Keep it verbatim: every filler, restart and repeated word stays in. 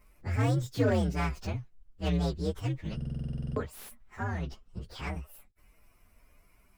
Behind joy laughter, there may be a temperament, coarse, hard, and callous.